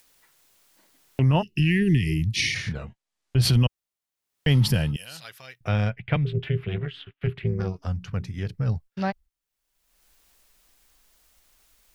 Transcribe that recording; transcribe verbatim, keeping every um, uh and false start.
Not Unage. No. This is not range then, yeah? Sci-fi. Uh, it comes in two flavors, fifteen mil and twenty-eight mil. Nice.